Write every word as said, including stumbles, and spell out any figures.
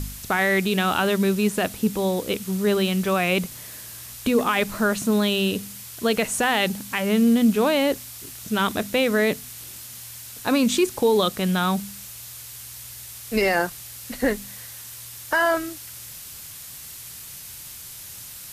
inspired, you know, other movies that people it really enjoyed. Do I personally, like I said, I didn't enjoy it. It's not my favorite. I mean, she's cool looking though. Yeah. um.